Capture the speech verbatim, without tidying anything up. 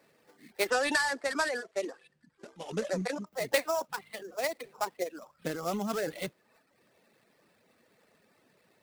Que soy una enferma de los celos. Hombre, tengo, tengo para hacerlo, ¿eh? Tengo para hacerlo. Pero vamos a ver,